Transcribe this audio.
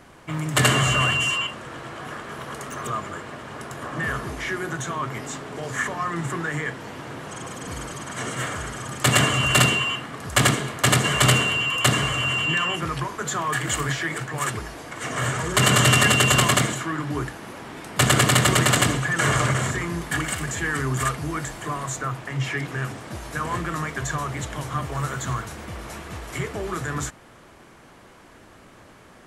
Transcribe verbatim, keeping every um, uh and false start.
Lovely. Now, shoot at the targets, or fire them from the hip. Now I'm going to block the targets with a sheet of plywood. I want to shoot the targets through the wood. Bullets will penetrate thin, weak materials like wood, plaster and sheet metal. Now I'm going to make the targets pop up one at a time. Hit all of them as